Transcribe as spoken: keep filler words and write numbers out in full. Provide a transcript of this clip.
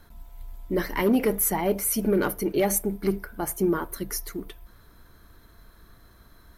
Nach einiger Zeit sieht man auf den ersten Blick, was die Matrix tut.